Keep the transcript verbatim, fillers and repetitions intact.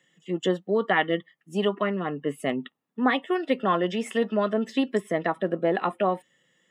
futures both added zero point one percent. Micron Technology slid more than three percent after the bell after